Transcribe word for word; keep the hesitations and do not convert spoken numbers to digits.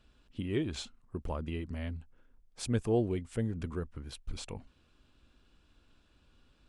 "He is," replied the ape-man. Smith Oldwig fingered the grip of his pistol.